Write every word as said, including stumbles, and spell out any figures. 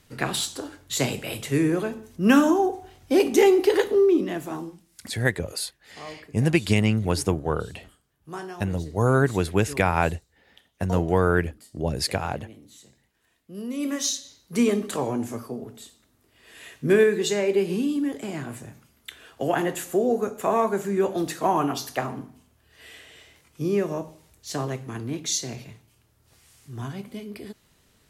Castor zei bij het heuren, nou, ik denk er het mine van. So here it goes. In the beginning was the Word, and the Word was with God, and the Word was God. Niemand die een troon vergoot. Meugen zij de hemel erven, o en het vagevuur ontgaan als het kan. Hierop zal ik maar niks zeggen, maar ik denk er